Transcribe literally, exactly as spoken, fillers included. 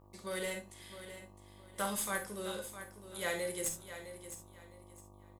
böyle böyle daha farklı, daha farklı yerleri gezip yerleri gezip